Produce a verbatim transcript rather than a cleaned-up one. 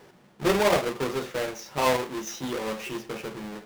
Name one of your closest friends. How is he or she special to you?